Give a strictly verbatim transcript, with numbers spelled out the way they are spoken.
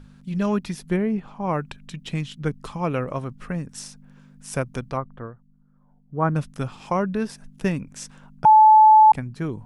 "You know it is very hard to change the color of a prince," said the doctor. "One of the hardest things a can do."